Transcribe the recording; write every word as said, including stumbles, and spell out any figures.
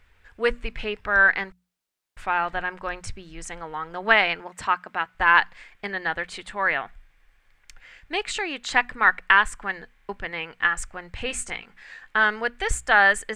with the paper and file that I'm going to be using along the way, and we'll talk about that in another tutorial. Make sure you check mark Ask When Opening, Ask When Pasting. Um, what this does is